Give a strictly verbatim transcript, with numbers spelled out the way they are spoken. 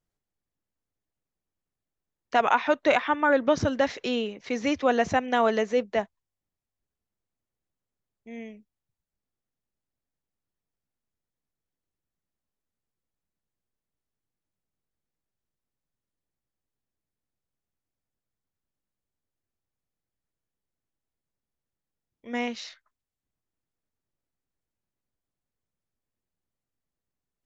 طب احط احمر البصل ده في ايه، في زيت ولا سمنة ولا زبدة؟ امم. ماشي.